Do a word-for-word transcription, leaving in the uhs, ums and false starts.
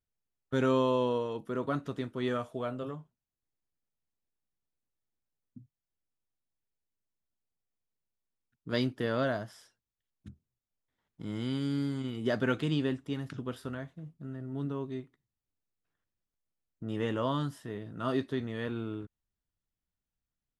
Pero, pero ¿cuánto tiempo llevas jugándolo? Veinte horas. Eh, ya, pero ¿qué nivel tiene tu personaje en el mundo que... Nivel once. No, yo estoy nivel...